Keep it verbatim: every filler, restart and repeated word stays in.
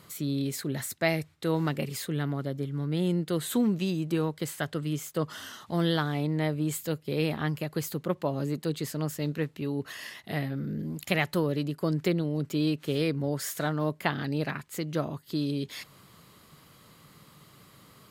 Sì, sull'aspetto, magari sulla moda del momento, su un video che è stato visto online, visto che anche a questo proposito ci sono sempre più ehm, creatori di contenuti che mostrano cani, razze, giochi.